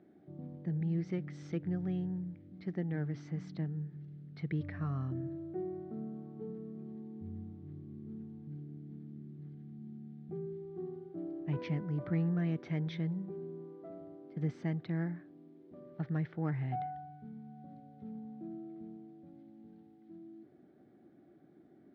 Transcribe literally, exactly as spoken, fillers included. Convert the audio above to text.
the music signaling to the nervous system to be calm. I gently bring my attention to the center of my forehead.